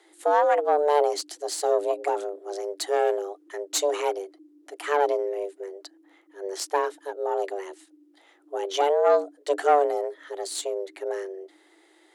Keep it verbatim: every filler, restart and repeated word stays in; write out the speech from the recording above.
Formidable menace to the Soviet government was internal and two-headed, the Kaledin movement, and the staff at Mogilev, where General Dukhonin had assumed command.